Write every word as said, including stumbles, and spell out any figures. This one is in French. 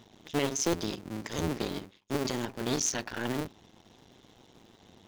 Clay City, Greenville, Indianapolis, Sacramento,